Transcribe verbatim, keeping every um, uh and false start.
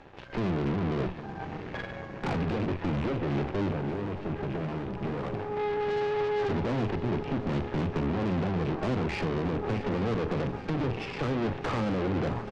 Again, if you give them the food on your list for doing it, so the guy could do a cheap night and running down to the auto showroom and placing an order for the biggest, shiniest car in the window.